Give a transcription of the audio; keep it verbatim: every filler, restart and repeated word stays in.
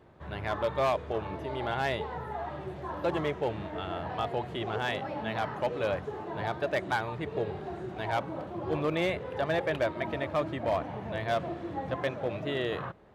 นะครับแล้วก็ปุ่มที่มีมาให้ก็จะมีปุ่มมาโครคีย์มาให้นะครับครบเลยนะครับจะแตกต่างตรงที่ปุ่มนะครับปุ่มตัวนี้จะไม่ได้เป็นแบบ mechanical keyboard นะครับจะเป็นปุ่มที่